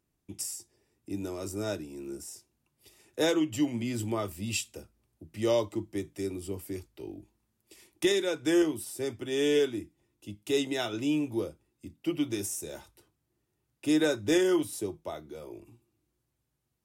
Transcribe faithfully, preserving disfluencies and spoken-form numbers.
e não as narinas. Era o dilmismo à vista, o pior que o P T nos ofertou. Queira Deus, sempre ele, que queime a língua e tudo dê certo. Queira Deus, seu pagão.